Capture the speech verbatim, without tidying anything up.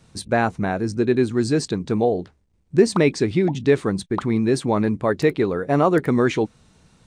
This bath mat is that it is resistant to mold. This makes a huge difference between this one in particular and other commercial